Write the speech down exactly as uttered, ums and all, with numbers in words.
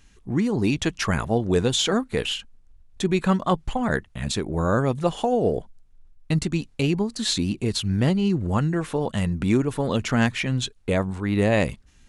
really to travel with a circus, to become a part, as it were, of the whole, and to be able to see its many wonderful and beautiful attractions every day.